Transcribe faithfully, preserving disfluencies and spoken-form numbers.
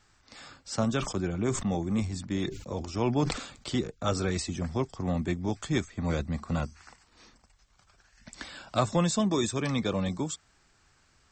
санҷар қодиралиев муовини ҳизби оғжол буд, ки аз раиси ҷумҳур Қурмонбек Боқиев ҳимоят мекунад. афғонистон бо изҳори нигаронӣ гуфт